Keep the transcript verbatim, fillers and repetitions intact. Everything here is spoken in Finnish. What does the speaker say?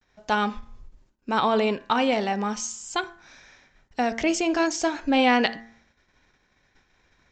Mä olin ajelemassa Chrisin kanssa meidän